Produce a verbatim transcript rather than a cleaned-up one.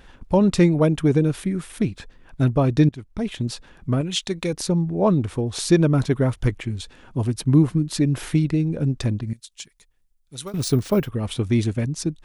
Ponting went within a few feet, and by dint of patience managed to get some wonderful cinematograph pictures of its movements in feeding and tending its chick, as well as some photographs of these events at